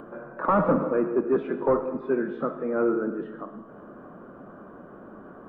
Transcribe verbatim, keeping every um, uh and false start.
contemplate the district court considered something other than just common.